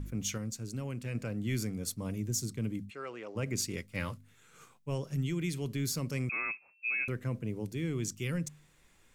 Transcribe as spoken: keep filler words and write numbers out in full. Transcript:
Life Insurance has no intent on using this money. This is going to be purely a legacy account. Well, annuities will do something their company will do is guarantee